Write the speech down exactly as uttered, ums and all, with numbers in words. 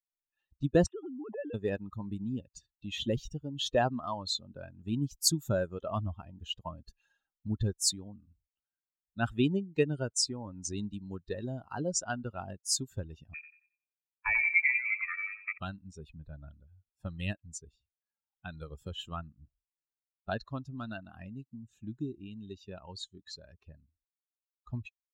Die besseren Modelle werden kombiniert, die schlechteren sterben aus und ein wenig Zufall wird auch noch eingestreut. Mutationen. Nach wenigen Generationen sehen die Modelle alles andere als zufällig aus. Verbanden sich miteinander, vermehrten sich, andere verschwanden. Bald konnte man an einigen flügelähnliche Auswüchse erkennen. Computer